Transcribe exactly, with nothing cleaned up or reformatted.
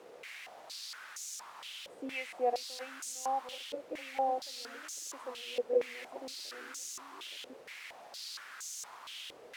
Sí, es cierto, y no, porque no tenemos que salir de ella.